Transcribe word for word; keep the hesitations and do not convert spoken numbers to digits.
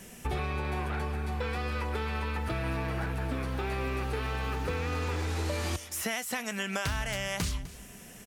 세상은 늘 말해